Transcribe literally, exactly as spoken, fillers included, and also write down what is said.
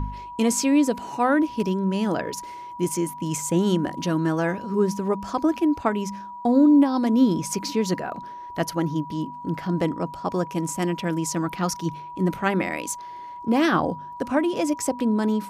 in a series of hard-hitting mailers. This is the same Joe Miller who was the Republican Party's own nominee six years ago. That's when he beat incumbent Republican Senator Lisa Murkowski in the primaries. Now, the party is accepting money